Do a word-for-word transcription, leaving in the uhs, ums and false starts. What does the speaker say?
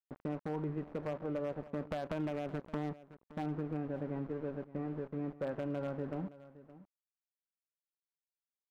सकते हैं, four digit का पासवर्ड लगा सकते हैं, पैटर्न लगा सकते हैं, कैंसिल करना चाहते हैं कैंसिल कर सकते हैं। जैसे मैं पैटर्न लगा देता हूँ,